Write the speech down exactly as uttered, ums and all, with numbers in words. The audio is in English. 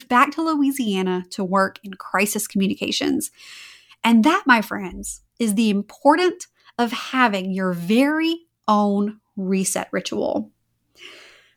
back to Louisiana to work in crisis communications. And that, my friends, is the importance of having your very own reset ritual.